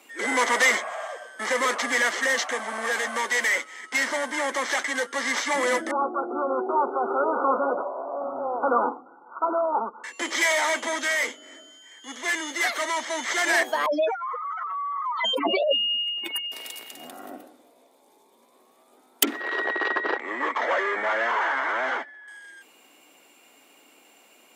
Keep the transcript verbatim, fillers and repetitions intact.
Vous m'entendez? Nous avons activé la flèche comme vous nous l'avez demandé, mais des zombies ont encerclé notre position et on pourra pas tenir longtemps face à eux sans aide. Allô? Allô? Pitié, répondez! Vous devez nous dire comment fonctionne. On va aller... Vous me croyez malin, hein?